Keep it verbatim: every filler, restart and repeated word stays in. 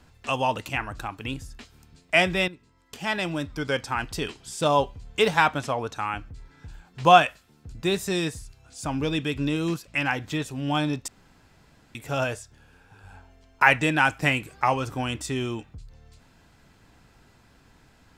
of all the camera companies. And then Canon went through their time too. So it happens all the time. But this is some really big news, and I just wanted to, because I did not think I was going to